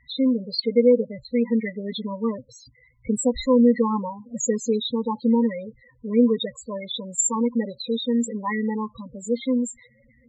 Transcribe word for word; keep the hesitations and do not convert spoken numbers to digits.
Schindler distributed over three hundred original works: conceptual new drama, associational documentary, language explorations, sonic meditations, environmental compositions,